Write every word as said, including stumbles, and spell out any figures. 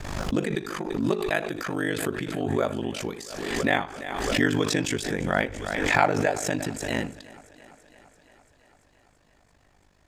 Look at the look at the careers for people who have little choice. Now, here's what's interesting, right? How does that sentence end?